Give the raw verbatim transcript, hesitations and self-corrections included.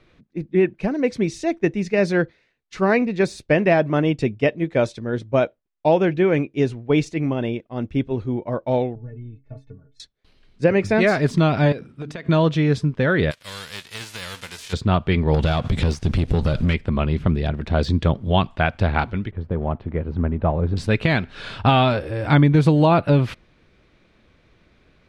it, it kind of makes me sick that these guys are trying to just spend ad money to get new customers, but all they're doing is wasting money on people who are already customers. Does that make sense? Yeah, it's not. I, the technology isn't there yet, or it is there, but it's just not being rolled out because the people that make the money from the advertising don't want that to happen because they want to get as many dollars as they can. Uh, I mean, there's a lot of